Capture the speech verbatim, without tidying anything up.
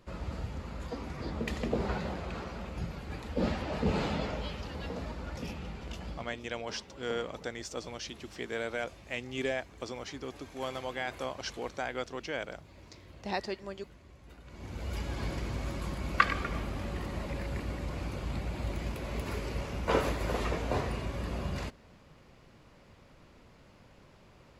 Amennyire most ö, a teniszt azonosítjuk Federerrel, ennyire azonosítottuk volna magát a, a sportágat Rogerrel? Tehát, hogy mondjuk